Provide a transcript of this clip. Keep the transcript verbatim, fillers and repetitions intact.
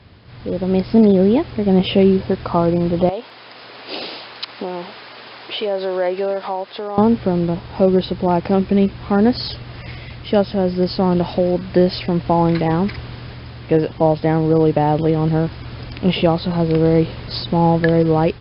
Little Miss Amelia. We're going to show you her carding today. Uh, she has a regular halter on from the Hoger Supply Company harness. She also has this on to hold this from falling down, because it falls down really badly on her. And she also has a very small, very light